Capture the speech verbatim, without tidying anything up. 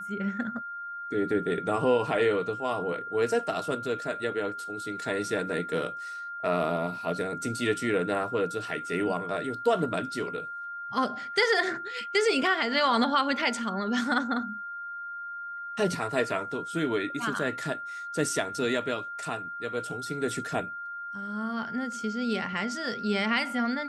解。对对对，然后还有的话，我我也在打算着看要不要重新看一下那个，呃，好像《进击的巨人》啊，或者是《海贼王》啊，因为断了蛮久的。哦，但是但是你看《海贼王》的话会太长了吧？太长太长都，所以我一直在看，在想着要不要看，要不要重新的去看。啊，那其实也还是也还行。那